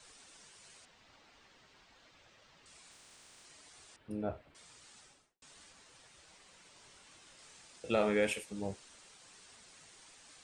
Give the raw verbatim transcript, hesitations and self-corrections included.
لا. لا ما جاش في الموضوع.